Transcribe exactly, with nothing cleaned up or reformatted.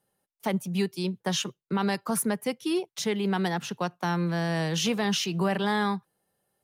Fenty Beauty. Też mamy kosmetyki, czyli mamy na przykład tam Givenchy, Guerlain,